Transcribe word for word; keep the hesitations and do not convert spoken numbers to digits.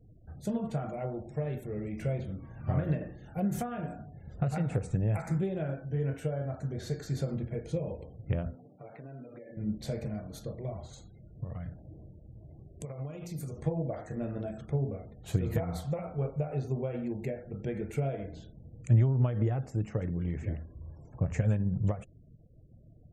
Sometimes I will pray for a retradesman. I'm right. in it. And fine. That's I, interesting, yeah. I can be in a be in a trade and I can be sixty, seventy pips up. Yeah. I can end up getting taken out of the stop loss. Right. But I'm waiting for the pullback and then the next pullback. So, so you that's, can... that that is the way you'll get the bigger trades. And you might be add to the trade, will you? If yeah. you gotcha. And then